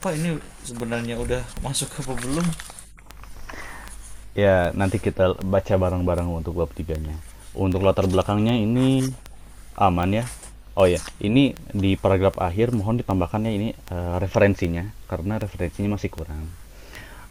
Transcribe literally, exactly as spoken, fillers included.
Pak ini sebenarnya udah masuk apa belum? Ya nanti kita baca bareng-bareng untuk bab tiganya. Untuk latar belakangnya ini aman ya. Oh ya, ini di paragraf akhir mohon ditambahkannya ini uh, referensinya karena referensinya masih kurang.